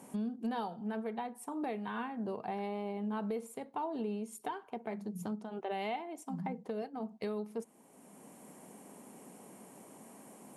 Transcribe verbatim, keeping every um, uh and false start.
Hum, Não, na verdade, São Bernardo é na A B C Paulista, que é perto de Santo André e São Caetano. Eu